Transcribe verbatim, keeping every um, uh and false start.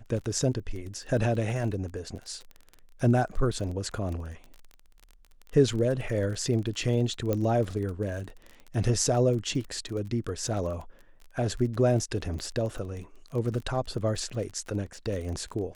that the Centipedes had had a hand in the business, and that person was Conway. His red hair seemed to change to a livelier red, and his sallow cheeks to a deeper sallow, as we glanced at him stealthily over the tops of our slates the next day in school.